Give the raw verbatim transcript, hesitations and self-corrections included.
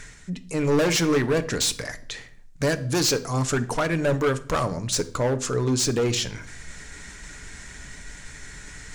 In leisurely retrospect, that visit offered quite a number of problems that called for elucidation.